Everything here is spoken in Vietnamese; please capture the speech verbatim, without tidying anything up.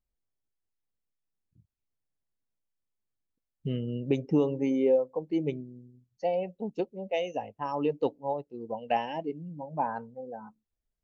Ừ, bình thường thì ờ, công ty mình sẽ tổ chức những cái giải thao liên tục thôi, từ bóng đá đến bóng bàn hay là